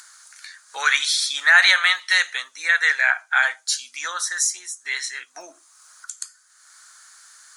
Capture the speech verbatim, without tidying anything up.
Originariamente dependía de la archidiócesis de Cebú.